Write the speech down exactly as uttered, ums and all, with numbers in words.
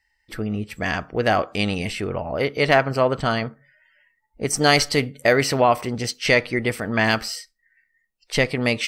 between each map without any issue at all. It, it happens all the time. It's nice to every so often just check your different maps, check and make